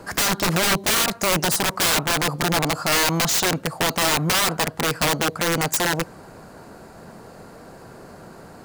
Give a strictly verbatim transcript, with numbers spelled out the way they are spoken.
Танки «Леопард» до сорока бойових броньованих машин піхоти «Мардер» приїхали до України. Це